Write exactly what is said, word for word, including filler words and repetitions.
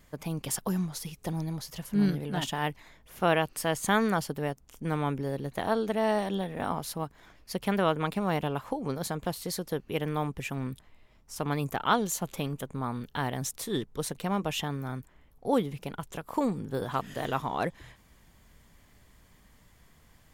att tänka så här, oh, jag måste hitta någon, jag måste träffa någon, mm, jag vill vara kär. För att så här, sen, alltså du vet, när man blir lite äldre eller ja, så, så kan det vara att man kan vara i relation och sen plötsligt så typ är det någon person som man inte alls har tänkt att man är ens typ. Och så kan man bara känna en, oj vilken attraktion vi hade eller har.